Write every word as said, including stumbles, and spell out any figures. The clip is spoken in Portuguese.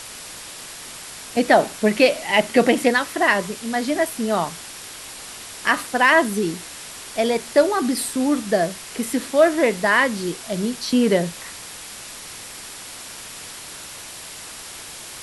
Então, porque é porque eu pensei na frase. Imagina assim, ó, a frase ela é tão absurda que se for verdade é mentira.